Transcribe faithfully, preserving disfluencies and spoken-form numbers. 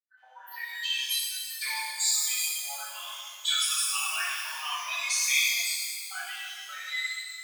Don't squeeze the watermelon. Just let's not like throw it on one of these tables. I mean, right here.